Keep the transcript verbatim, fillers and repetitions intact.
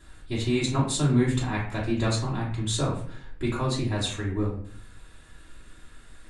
Yet he is not so moved to act that he does not act himself, because he has free will.